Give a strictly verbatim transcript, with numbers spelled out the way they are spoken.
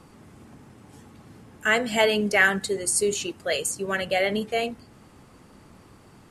I'm heading down to the sushi place. You want to get anything?